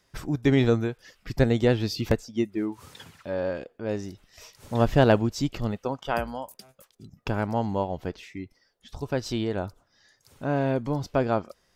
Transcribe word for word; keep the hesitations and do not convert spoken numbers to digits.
Août deux mille vingt-deux. Putain les gars, je suis fatigué de ouf. Euh, vas-y. On va faire la boutique en étant carrément carrément mort en fait. Je suis, je suis trop fatigué là. Euh, bon, c'est pas grave.